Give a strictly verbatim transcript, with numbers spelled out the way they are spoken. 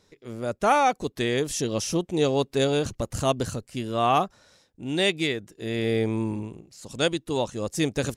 ואתה כותב שרשות ניירות ערך פתחה בחקירה נגד אה, סוכני ביטוח, יועצים, תכף